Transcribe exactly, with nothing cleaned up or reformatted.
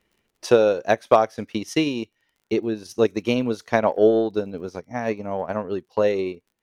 to Xbox and P C, it was like the game was kind of old, and it was like, ah, you know, I don't really play